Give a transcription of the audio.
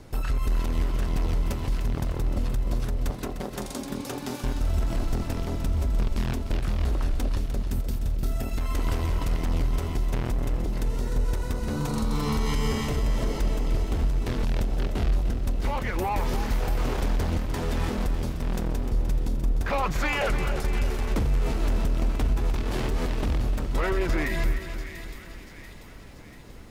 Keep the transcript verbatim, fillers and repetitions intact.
Can't see him! Where is he?